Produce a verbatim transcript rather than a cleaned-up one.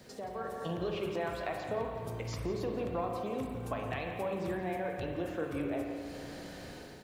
Sever English Exams Expo, exclusively brought to you by nine point oh niner English Review.